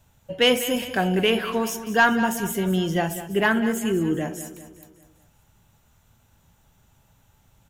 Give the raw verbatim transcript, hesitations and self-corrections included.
peces, cangrejos, gambas y semillas, grandes y duras.